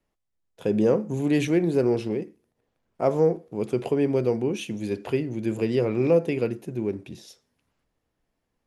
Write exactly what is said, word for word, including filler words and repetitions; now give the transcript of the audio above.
Très bien. Vous voulez jouer? Nous allons jouer. Avant votre premier mois d'embauche, si vous êtes pris, vous devrez lire l'intégralité de One Piece.